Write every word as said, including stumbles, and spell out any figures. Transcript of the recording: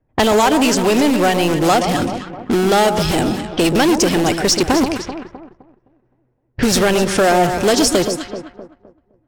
And a lot of these women running love him, love him, gave money to him, like Christy Pike, who's running for a legislature.